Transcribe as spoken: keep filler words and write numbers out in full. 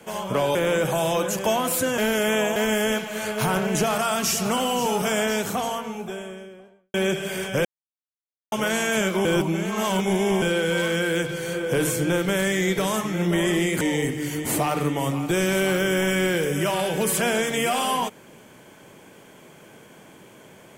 راه حاج قاسم هنجرش نوح خانده امام نموده حزن میدان میخیم فرمانده یا حسین یا